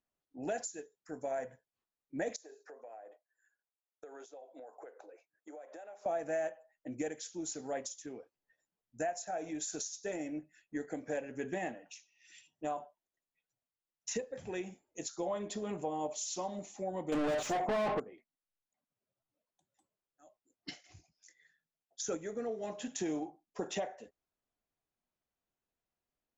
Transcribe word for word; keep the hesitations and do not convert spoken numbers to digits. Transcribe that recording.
lets it provide, makes it provide the result more quickly. You identify that and get exclusive rights to it. That's how you sustain your competitive advantage. Now, typically, it's going to involve some form of intellectual property. Now, so you're going to want to, to protect it.